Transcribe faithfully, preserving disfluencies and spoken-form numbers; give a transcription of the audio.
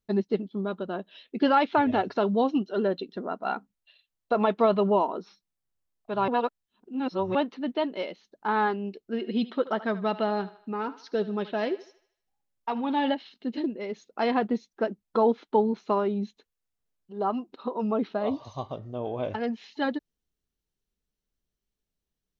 and it's different from rubber though, because I found yeah. out because I wasn't allergic to rubber, but my brother was. But I went, no, so I went to the dentist and he put like a rubber mask over my face. And when I left the dentist, I had this like golf ball sized lump on my face. Oh, no way. And then suddenly